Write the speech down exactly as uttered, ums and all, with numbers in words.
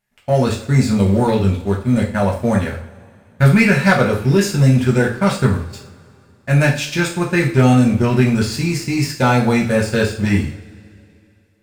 tallest trees in the world in Fortuna, California, have made a habit of listening to their customers, and that's just what they've done in building the C C Skywave S S V.